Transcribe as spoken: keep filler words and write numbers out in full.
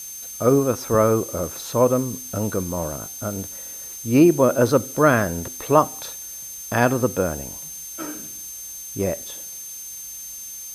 overthrow of Sodom and Gomorrah, and ye were as a brand plucked out of the burning. Yet